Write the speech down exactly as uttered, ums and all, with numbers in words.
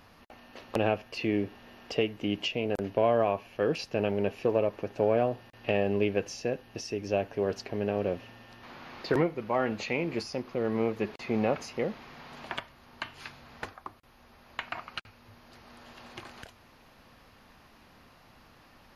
I'm going to have to take the chain and bar off first, and I'm going to fill it up with oil and leave it sit to see exactly where it's coming out of. To remove the bar and chain, just simply remove the two nuts here.